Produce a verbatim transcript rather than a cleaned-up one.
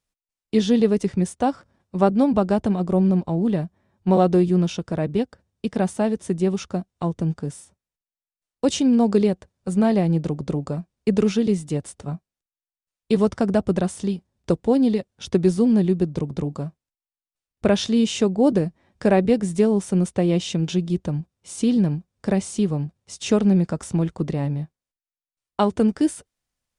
И жили в этих местах, в одном богатом огромном ауле, молодой юноша Карабек и красавица-девушка Алтынкыз. Очень много лет знали они друг друга и дружили с детства. И вот когда подросли, то поняли, что безумно любят друг друга. Прошли еще годы, Карабек сделался настоящим джигитом, сильным, красивым, с черными как смоль кудрями. Алтынкыз